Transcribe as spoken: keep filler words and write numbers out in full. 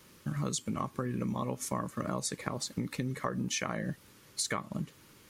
Her husband operated a model farm from Elsick House in Kincardineshire, Scotland.